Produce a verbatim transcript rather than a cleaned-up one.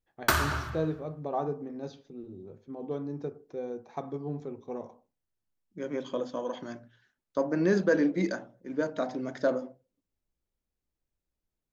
عشان تستهدف اكبر عدد من الناس في ال- في موضوع ان انت ت- تحببهم في القراءة. جميل خالص يا عبد الرحمن. طب بالنسبة للبيئة البيئة بتاعت المكتبة.